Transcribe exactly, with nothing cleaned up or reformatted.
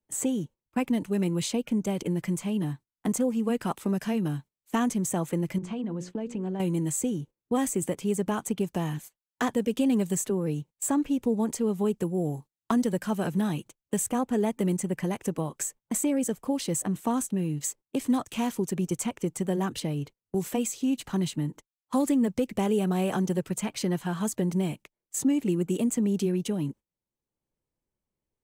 C. Pregnant women were shaken dead in the container, until he woke up from a coma, found himself in the container, was floating alone in the sea. Worse is that he is about to give birth. At the beginning of the story, some people want to avoid the war. Under the cover of night, the scalper led them into the collector box. A series of cautious and fast moves, if not careful to be detected to the lampshade, will face huge punishment. Holding the big belly M I A under the protection of her husband Nick, smoothly with the intermediary joint.